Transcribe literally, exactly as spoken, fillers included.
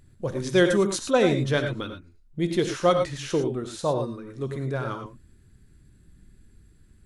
What is there to explain, gentlemen? Mitya shrugged his shoulders sullenly, looking down.